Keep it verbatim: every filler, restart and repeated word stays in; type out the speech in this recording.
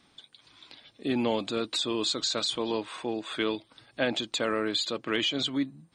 In order to successfully fulfill anti-terrorist operations, we